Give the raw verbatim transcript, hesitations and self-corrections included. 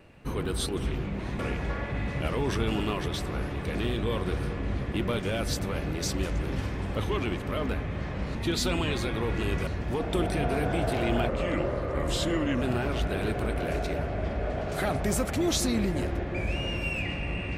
Ходят слухи. Оружие множество, коней гордых и богатства несметные. Похоже ведь, правда? Те самые загробные, да. Вот только грабители и макил все времена ждали проклятия. Хан, ты заткнешься или нет?